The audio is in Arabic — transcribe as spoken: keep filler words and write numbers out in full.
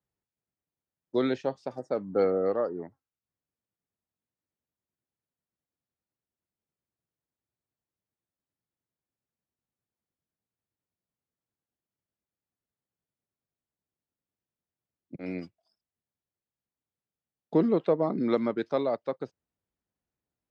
كل شخص حسب رأيه. إمم. كُلّه طبعًا لمّا بيطلّع الطاقة